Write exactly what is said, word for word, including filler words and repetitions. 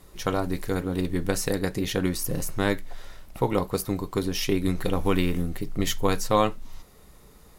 családi körben lévő beszélgetés előzte ezt meg. Foglalkoztunk a közösségünkkel, ahol élünk itt Miskolccal.